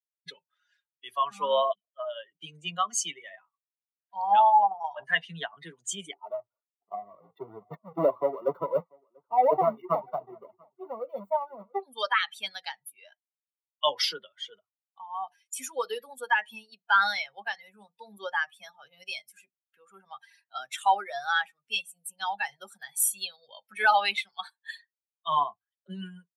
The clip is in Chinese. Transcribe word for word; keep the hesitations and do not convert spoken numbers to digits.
种，比方说、哦、呃变形金刚系列呀，哦，然后环太平洋这种机甲的，呃，就是不要合我的口味。哦，我感觉看不看这种，这种有点像那种动作大片的感觉。哦，是的，是的。哦，其实我对动作大片一般哎，我感觉这种动作大片好像有点就是，比如说什么呃超人啊，什么变形金刚，我感觉都很难吸引我，不知道为什么。哦，嗯，